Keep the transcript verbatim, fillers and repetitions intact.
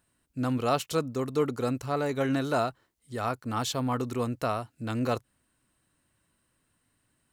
ನಮ್ ರಾಷ್ಟ್ರದ್ ದೊಡ್ದೊಡ್ ಗ್ರಂಥಾಲಯಗಳ್ನೆಲ್ಲ ಯಾಕ್ ನಾಶ ಮಾಡುದ್ರು ಅಂತ ನಂಗರ್ಥಾಗ್ತಿಲ್ಲ.